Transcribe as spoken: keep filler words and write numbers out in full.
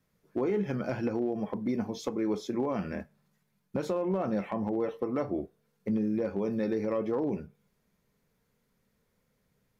ويلهم أهله ومحبينه الصبر والسلوان. نسأل الله أن يرحمه ويغفر له. إن لله وإنا إليه راجعون.